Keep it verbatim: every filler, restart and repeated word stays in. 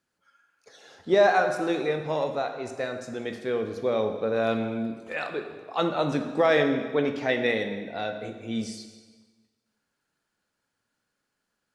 Yeah, absolutely, and part of that is down to the midfield as well. But um, under Graham, when he came in, uh, he's